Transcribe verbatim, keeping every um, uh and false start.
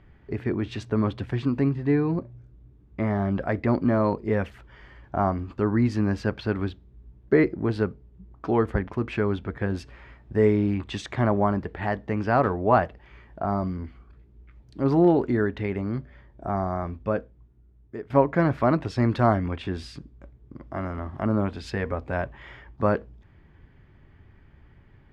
if it was just the most efficient thing to do, and I don't know if um, the reason this episode was was a glorified clip show was because they just kind of wanted to pad things out or what. Um, it was a little irritating, um, but it felt kind of fun at the same time, which is, I don't know, I don't know what to say about that, but